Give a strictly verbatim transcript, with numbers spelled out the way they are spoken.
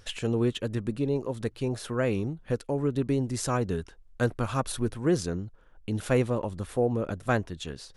question which at the beginning of the king's reign had already been decided, and perhaps with reason, in favor of the former advantages.